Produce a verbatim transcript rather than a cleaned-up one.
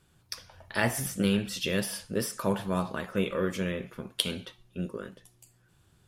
As its name suggests, this cultivar likely originated from Kent, England.